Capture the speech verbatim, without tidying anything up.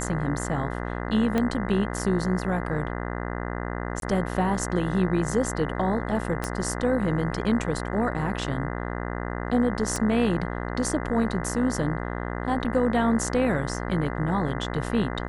taxing himself even to beat Susan's record. Steadfastly he resisted all efforts to stir him into interest or action, and a dismayed, disappointed Susan had to go downstairs in acknowledged defeat.